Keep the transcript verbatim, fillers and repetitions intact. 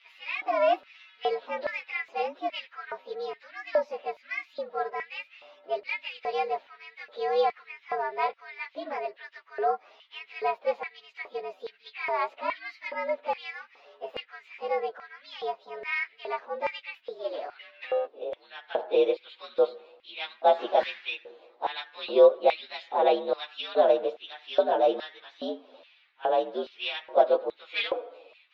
que será a través del Fondo de Transferencia del Conocimiento, uno de los ejes más importantes del Plan Territorial de Fomento, que hoy ha comenzado a andar con la firma del protocolo entre las tres administraciones implicadas. Carlos Fernández Carriedo es el consejero de Economía y Hacienda de la Junta de Castilla y León. Una parte de estos fondos irán básicamente al apoyo y ayudas a la innovación, a la investigación, a la I más D más I, a la industria cuatro punto cero.